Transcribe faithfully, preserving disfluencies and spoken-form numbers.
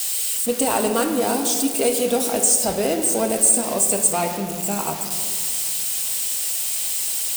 Mit der Alemannia stieg er jedoch als Tabellenvorletzter aus der zweiten Liga ab.